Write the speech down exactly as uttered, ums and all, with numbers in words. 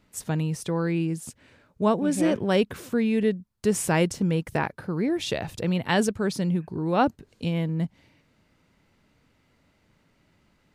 funny stories. What was mm-hmm. it like for you to decide to make that career shift? I mean, as a person who grew up in